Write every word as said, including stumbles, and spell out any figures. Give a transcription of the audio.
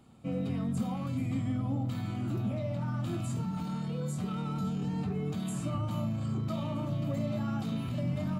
Hands on you. Way out of time, it's gone, maybe it's all wrong. Way out of there.